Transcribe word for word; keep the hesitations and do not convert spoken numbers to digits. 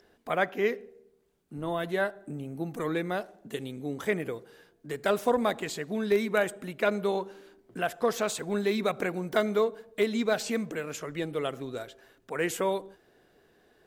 para que no haya ningún problema de ningún género. De tal forma que según le iba explicando las cosas, según le iba preguntando, él iba siempre resolviendo las dudas. Por eso